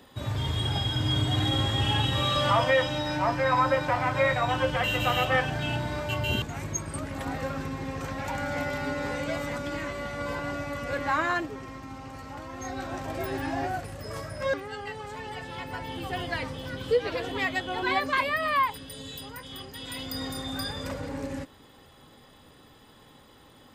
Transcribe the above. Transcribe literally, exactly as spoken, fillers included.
আমাদের টাকা দেন, আমাদের চারশো টাকা দেন।